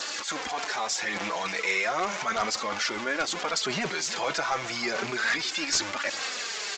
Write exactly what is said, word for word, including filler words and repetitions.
zu Podcast Helden on Air. Mein Name ist Gordon Schönmelder. Super, dass du hier bist. Heute haben wir ein richtiges Brett.